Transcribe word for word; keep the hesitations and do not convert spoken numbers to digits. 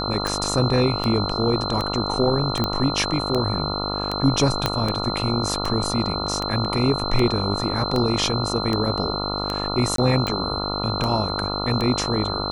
Next Sunday he employed Doctor Corin to preach before him, who justified the king's proceedings, and gave Peto the appellations of a rebel, a slanderer, a dog, and a traitor.